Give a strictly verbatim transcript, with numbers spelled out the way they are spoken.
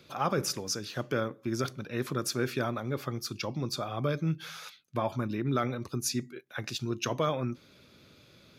arbeitslos. Ich habe ja, wie gesagt, mit elf oder zwölf Jahren angefangen zu jobben und zu arbeiten, war auch mein Leben lang im Prinzip eigentlich nur Jobber und